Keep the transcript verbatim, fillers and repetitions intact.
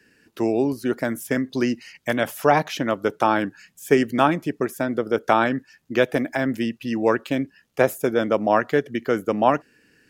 tools, you can simply, in a fraction of the time, save ninety percent of the time, get an M V P working, tested in the market, because the market